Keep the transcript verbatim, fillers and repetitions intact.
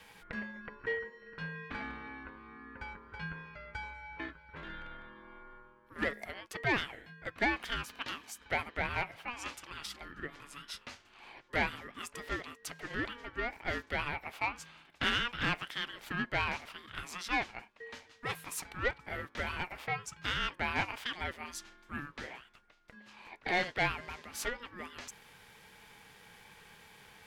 Welcome to Bio, a podcast produced by the Bioaffairs International Organization. Bio is devoted to promoting the work of bioaffairs and advocating for biophy as a genre, with the support of bioaffairs and biophy lovers worldwide. A bio member Sonia Williams